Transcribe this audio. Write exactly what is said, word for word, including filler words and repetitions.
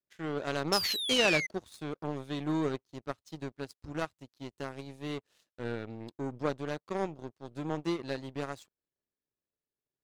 euh, à la marche et à la course en vélo euh, qui est parti de Place Poulart et qui est arrivé euh, au bois de la Cambre pour demander la libération